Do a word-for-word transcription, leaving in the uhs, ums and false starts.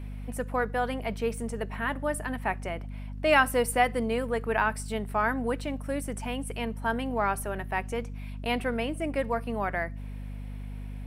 Support building adjacent to the pad was unaffected. They also said the new liquid oxygen farm, which includes the tanks and plumbing, were also unaffected and remains in good working order.